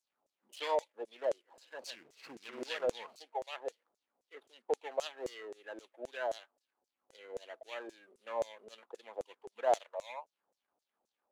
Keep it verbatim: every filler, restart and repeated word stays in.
yo de mi ley. Sí, sí, y bueno, es un poco más de, es un poco más de, de la locura eh, a la cual no, no nos queremos acostumbrar, ¿no?